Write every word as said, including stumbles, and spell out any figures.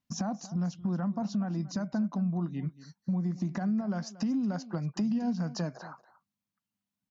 saps? Les podran personalitzar tant com vulguin, modificant-ne l'estil, les plantilles, etcètera.